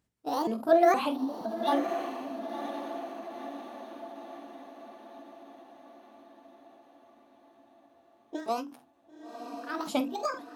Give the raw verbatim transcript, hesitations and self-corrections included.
لإن كل واحد علشان كده